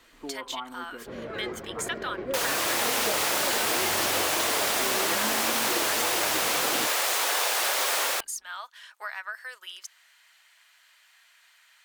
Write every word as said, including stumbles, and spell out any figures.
Tension of men's being stepped on. Smell wherever her leaves.